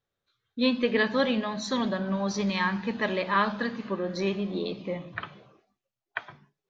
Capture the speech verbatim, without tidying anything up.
Gli integratori non sono dannosi neanche per le altre tipologie di diete.